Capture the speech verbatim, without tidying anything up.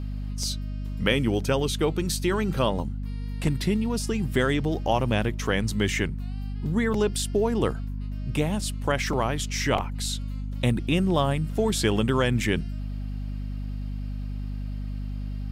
manual telescoping steering column, continuously variable automatic transmission, rear lip spoiler, gas pressurized shocks, and inline four-cylinder engine.